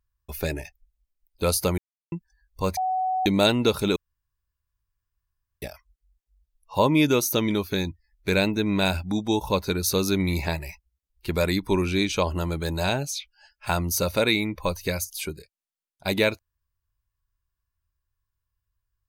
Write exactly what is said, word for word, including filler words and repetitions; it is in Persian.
فنه داستانی پادکست من داخل حامی داستامینوفن برند محبوب و خاطره ساز میهنه که برای پروژه شاهنامه به نثر همسفر این پادکست شده. اگر